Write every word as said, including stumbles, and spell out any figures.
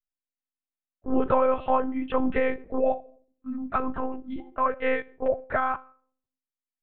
古代漢語中嘅國唔等同現代嘅國家。